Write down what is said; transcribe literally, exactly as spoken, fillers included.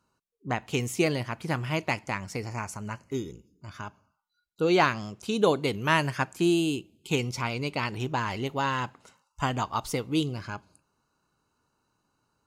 แบบเคนเซียนเลยครับที่ทำให้แตกต่างเศรษฐศาสตร์สำนักอื่นนะครับตัวอย่างที่โดดเด่นมากนะครับที่เคนใช้ในการอธิบายเรียกว่า paradox of saving นะครับ